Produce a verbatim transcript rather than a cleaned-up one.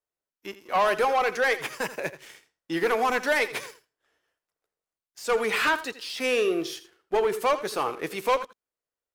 Or I don't want to drink. You're going to want to drink. So we have to change what we focus on. If you focus